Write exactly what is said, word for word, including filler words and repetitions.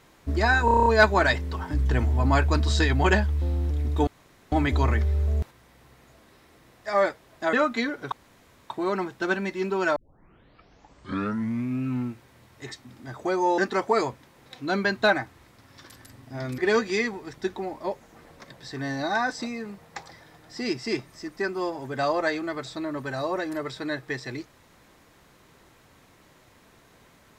Ya voy a jugar a esto. Entremos, vamos a ver cuánto se demora. Cómo, cómo me corre. A ver, a ver, creo que el juego no me está permitiendo grabar. Mm. El juego dentro del juego, no en ventana. Um, creo que estoy como... Oh, especialidad, ah, sí. Sí, sí, sí entiendo. Operador, hay una persona en operador, hay una persona en especialista.